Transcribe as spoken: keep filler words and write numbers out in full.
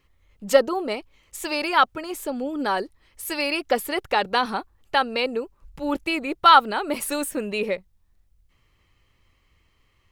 ਜਦੋਂ ਮੈਂ ਸਵੇਰੇ ਆਪਣੇ ਸਮੂਹ ਨਾਲ ਸਵੇਰੇ ਕਸਰਤ ਕਰਦਾ ਹਾਂ ਤਾਂ ਮੈਨੂੰ ਪੂਰਤੀ ਦੀ ਭਾਵਨਾ ਮਹਿਸੂਸ ਹੁੰਦੀ ਹੈ।